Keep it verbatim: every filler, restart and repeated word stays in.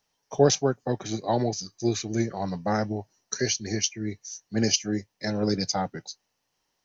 Coursework focuses almost exclusively on the Bible, Christian history, ministry, and related topics.